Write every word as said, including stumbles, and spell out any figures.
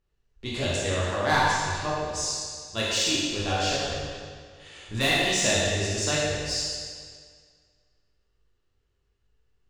because they were harassed and helpless, like sheep without a shepherd. Then he said to his disciples,